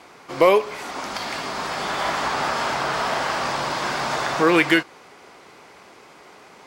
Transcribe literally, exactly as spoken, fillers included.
boat. Really good.